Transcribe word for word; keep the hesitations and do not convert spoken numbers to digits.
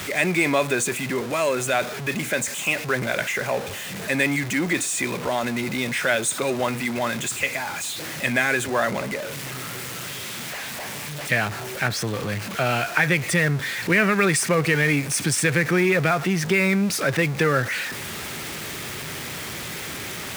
The end game of this, if you do it well, is that the defense can't bring that extra help. And then you do get to see LeBron and A D and Trez go one v one and just kick ass. And that is where I want to get it. Yeah, absolutely. Uh, I think, Tim, we haven't really spoken any specifically about these games. I think there were